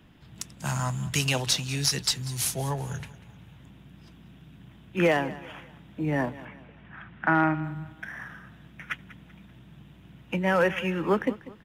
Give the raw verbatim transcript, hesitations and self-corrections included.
um, being able to use it to move forward. Yes, yes. Um, you know, if you look at